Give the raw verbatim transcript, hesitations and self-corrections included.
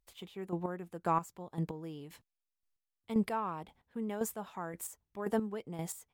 should hear the word of the gospel and believe. And God, who knows the hearts, bore them witness